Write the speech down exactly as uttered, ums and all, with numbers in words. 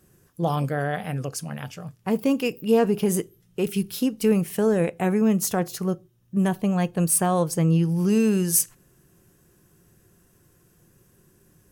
longer and looks more natural. I think, it, yeah, because if you keep doing filler, everyone starts to look nothing like themselves and you lose